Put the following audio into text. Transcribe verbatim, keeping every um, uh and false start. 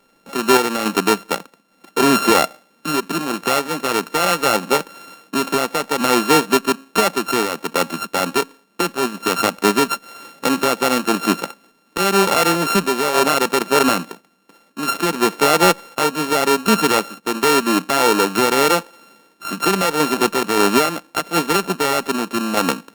sudormente d'estate. Rusia e primul caz în care țara gazdă e clasată mai jos decât toate celelalte participante, pe poziția șaptezeci în clasamentul FIFA. Peru a reușit deja o mare performanță. Mișcări de stradă au dus la reducerea suspendării Paolo Guerrero și cel mai bun jucător peruvian a fost recuperat în ultimul moment.